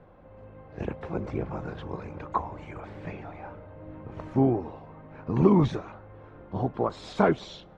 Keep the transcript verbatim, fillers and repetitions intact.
There are plenty of others willing to call you a failure, a fool, a loser, a hopeless souse.